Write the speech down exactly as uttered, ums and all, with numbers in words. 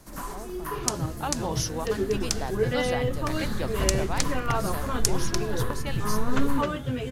El mosso amb antiguitat de dos anys en aquest lloc de treball passa a mosso especialista.